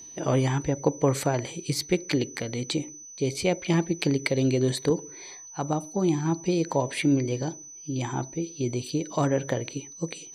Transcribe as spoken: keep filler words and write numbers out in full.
और यहाँ पे आपको प्रोफाइल है, इस पर क्लिक कर दीजिए। जैसे आप यहाँ पे क्लिक करेंगे दोस्तों, अब आपको यहाँ पे एक ऑप्शन मिलेगा, यहाँ पे ये देखिए ऑर्डर करके। ओके,